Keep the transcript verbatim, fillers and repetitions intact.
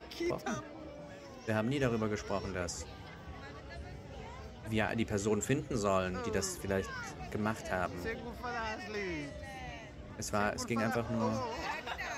Wir haben nie darüber gesprochen, dass wir die Personen finden sollen, die das vielleicht gemacht haben. Es war, es ging einfach nur